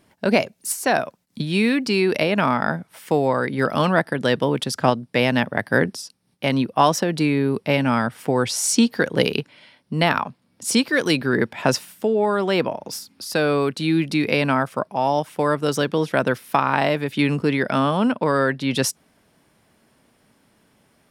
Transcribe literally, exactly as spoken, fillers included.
Okay, so you do A and R for your own record label, which is called Bayonet Records, and you also do A and R for Secretly. Now, Secretly Group has four labels. So do you do A and R for all four of those labels, rather five if you include your own, or do you just...